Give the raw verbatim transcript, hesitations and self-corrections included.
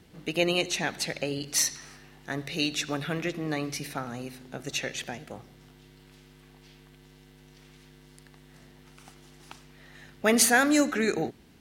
beginning at chapter eight and page one hundred ninety-five of the Church Bible. When Samuel grew old,